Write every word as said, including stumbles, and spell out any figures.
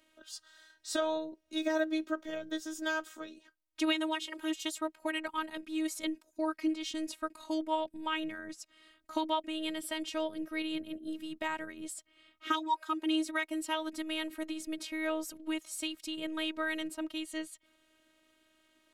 So you gotta be prepared. This is not free. Joanne, the Washington Post just reported on abuse and poor conditions for cobalt miners, cobalt being an essential ingredient in E V batteries. How will companies reconcile the demand for these materials with safety in labor and in some cases